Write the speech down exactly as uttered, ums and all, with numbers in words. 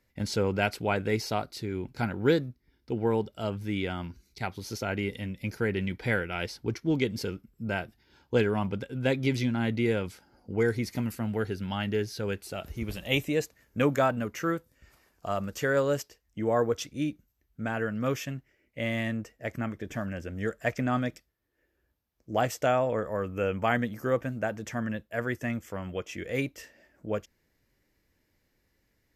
And so that's why they sought to kind of rid the world of the um, capitalist society and, and create a new paradise, which we'll get into that later on. But th- that gives you an idea of where he's coming from, where his mind is. So it's uh, he was an atheist, no God, no truth, uh, materialist, you are what you eat, matter in motion, and economic determinism. Your economic lifestyle or, or the environment you grew up in, that determined everything from what you ate, what